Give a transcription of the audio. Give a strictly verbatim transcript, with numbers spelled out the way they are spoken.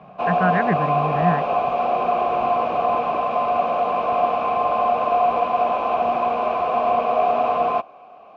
I thought everybody knew that.